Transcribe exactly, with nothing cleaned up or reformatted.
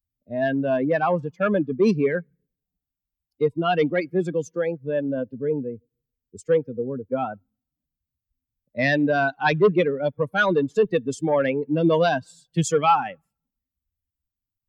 And uh, yet I was determined to be here, if not in great physical strength, then uh, to bring the, the strength of the Word of God. And uh, I did get a, a profound incentive this morning, nonetheless, to survive.